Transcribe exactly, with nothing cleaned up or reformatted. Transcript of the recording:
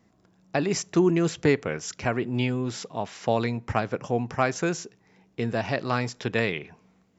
At least two newspapers carried news of falling private home prices in their headlines today